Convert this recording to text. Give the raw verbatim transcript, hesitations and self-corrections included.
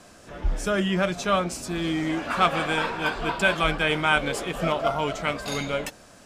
So you had a chance to cover the, the, the deadline day madness, if not the whole transfer window.